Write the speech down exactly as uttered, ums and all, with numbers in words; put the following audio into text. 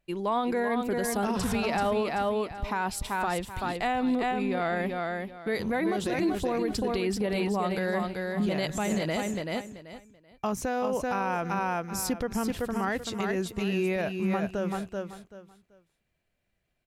longer, longer and for the sun to be out, to be out past five p.m. We are, we are very, very much looking forward to the days getting longer, longer minute, yes. by minute, by minute. minute. Also, also um, um, super pumped super for March. March. It is the, the month of month of